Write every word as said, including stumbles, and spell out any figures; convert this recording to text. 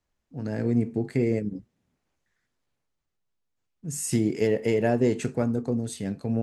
Una de Winnie Pooh que sí, era, era de hecho cuando conocían como